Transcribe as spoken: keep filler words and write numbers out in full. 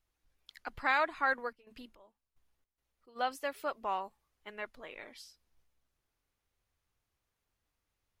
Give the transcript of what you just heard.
A proud, hard-working people who loves their football and their players.